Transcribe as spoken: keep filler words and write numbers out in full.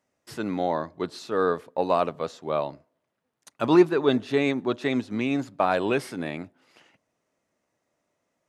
and more would serve a lot of us well. I believe that when James, what James means by listening